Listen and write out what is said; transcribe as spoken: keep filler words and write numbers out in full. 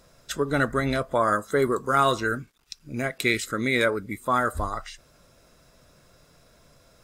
So we're going to bring up our favorite browser. In that case, for me, that would be Firefox.